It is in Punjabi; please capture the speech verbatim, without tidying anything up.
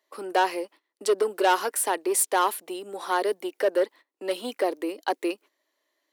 ਹੁੰਦਾ ਹੈ ਜਦੋਂ ਗ੍ਰਾਹਕ ਸਾਡੇ ਸਟਾਫ ਦੀ ਮੁਹਾਰਤ ਦੀ ਕਦਰ ਨਹੀਂ ਕਰਦੇ ਅਤੇ